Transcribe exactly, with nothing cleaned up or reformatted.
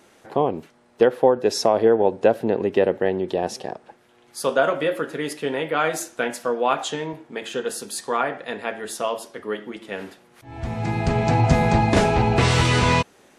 on. Therefore, this saw here will definitely get a brand new gas cap. So that'll be it for today's Q and A, guys. Thanks for watching. Make sure to subscribe and have yourselves a great weekend.